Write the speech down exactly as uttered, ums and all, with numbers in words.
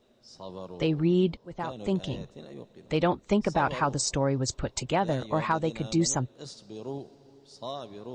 They read without thinking. They don't think about how the story was put together or how they could do something.